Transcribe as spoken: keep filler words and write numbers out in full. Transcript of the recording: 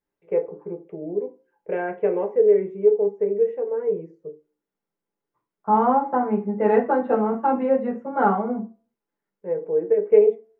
que é para o futuro, para que a nossa energia consiga chamar isso. Nossa, amiga, interessante, eu não sabia disso, não. É, pois é, porque a gente